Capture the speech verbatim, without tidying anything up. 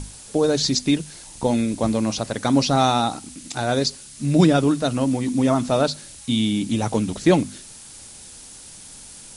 pueda existir con cuando nos acercamos a, a edades muy adultas, ¿no? Muy, muy avanzadas, y, y la conducción.